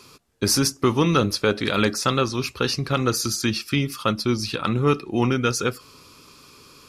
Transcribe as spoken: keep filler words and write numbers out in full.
Es ist bewundernswert, wie Alexander so sprechen kann, dass es sich wie Französisch anhört, ohne dass er